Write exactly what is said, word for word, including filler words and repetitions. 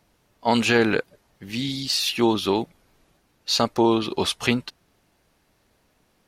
Angel Vicioso s'impose au sprint.